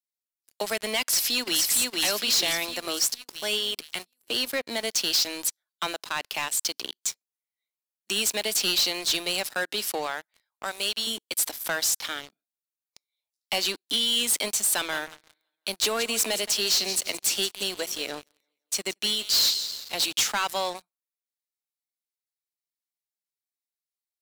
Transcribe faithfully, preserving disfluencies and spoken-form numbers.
Over the next few weeks, I will be sharing the most played and favorite meditations on the podcast to date. These meditations you may have heard before, or maybe it's the first time. As you ease into summer, enjoy these meditations and take me with you to the beach, as you travel,